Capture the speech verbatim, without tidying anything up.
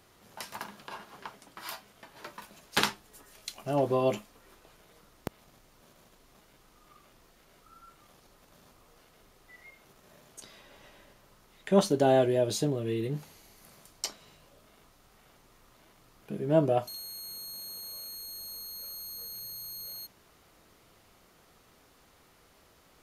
Now we're bored. Of course the diary have a similar reading. But remember,